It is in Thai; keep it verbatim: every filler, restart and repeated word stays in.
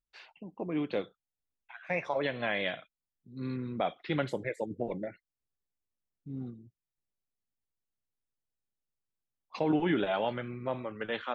ก็ไม่รู้จะให้เขายังไงอ่ะอืมแบบที่มันสมเหตุสมผลนะอืมเขารู้อยู่แล้วว่ามันว่ามันไม่ได้ฆา